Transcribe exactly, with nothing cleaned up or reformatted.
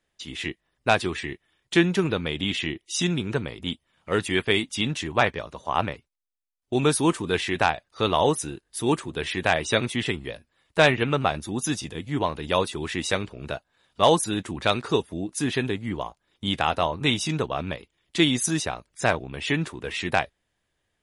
启示，那就是真正的美丽是心灵的美丽，而绝非仅指外表的华美。我们所处的时代和老子所处的时代相去甚远，但人们满足自己的欲望的要求是相同的。老子主张克服自身的欲望，以达到内心的完美。这一思想在我们身处的时代